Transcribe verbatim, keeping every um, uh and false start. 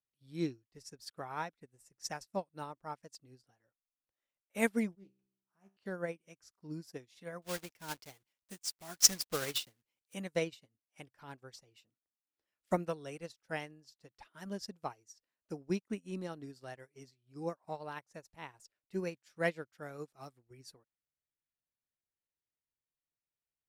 you to subscribe to the Successful Nonprofits newsletter. Every week, I curate exclusive, share-worthy content that sparks inspiration, innovation, and conversation. From the latest trends to timeless advice, the weekly email newsletter is your all-access pass to a treasure trove of resources.